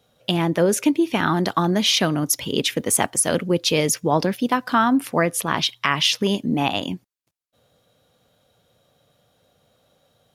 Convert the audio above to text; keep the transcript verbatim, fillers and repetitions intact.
And those can be found on the show notes page for this episode, which is waldorfy.com forward slash Ashley May.